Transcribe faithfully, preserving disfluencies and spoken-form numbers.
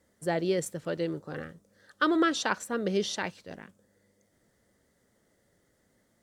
نظریه استفاده میکنند. اما من شخصا بهش شک دارم.